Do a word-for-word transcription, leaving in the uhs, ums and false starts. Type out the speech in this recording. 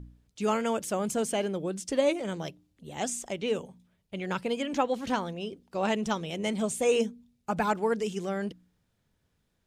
do you want to know what so-and-so said in the woods today? And I'm like, yes, I do. And you're not going to get in trouble for telling me. Go ahead and tell me. And then he'll say a bad word that he learned.